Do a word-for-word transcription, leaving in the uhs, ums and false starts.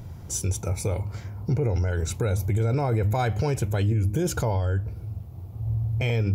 and stuff. So I'm gonna put it on American Express because I know I get five points if I use this card and